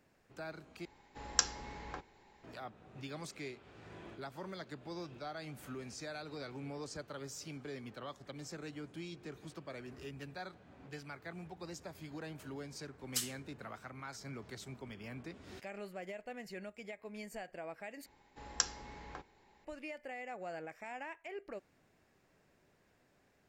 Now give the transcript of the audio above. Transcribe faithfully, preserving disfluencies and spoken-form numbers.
Que, digamos que la forma en la que puedo dar a influenciar algo de algún modo sea a través siempre de mi trabajo. También cerré yo Twitter justo para intentar desmarcarme un poco de esta figura influencer comediante y trabajar más en lo que es un comediante. Carlos Vallarta mencionó que ya comienza a trabajar en su... podría traer a Guadalajara el pro